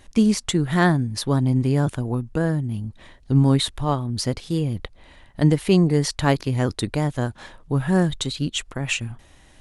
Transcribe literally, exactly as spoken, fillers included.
These two hands, one in the other, were burning, the moist palms adhered, and the fingers tightly held together were hurt at each pressure.